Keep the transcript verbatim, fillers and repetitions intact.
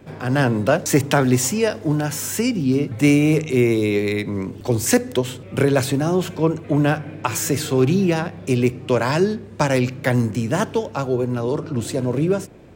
Ananda, se establecía una serie de eh, conceptos relacionados con una asesoría electoral para el candidato a gobernador Luciano Rivas.